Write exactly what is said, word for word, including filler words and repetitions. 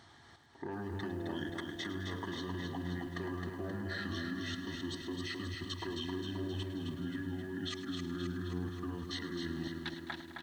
Кроме того, эффективное оказание гуманитарной помощи зависит от достаточно предсказуемого, справедливого и своевременного финансирования.